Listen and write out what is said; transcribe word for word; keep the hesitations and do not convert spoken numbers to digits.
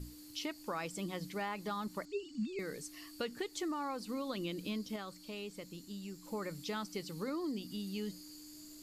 Chip pricing has dragged on for eight years, but could tomorrow's ruling in Intel's case at the E U Court of Justice ruin the E U's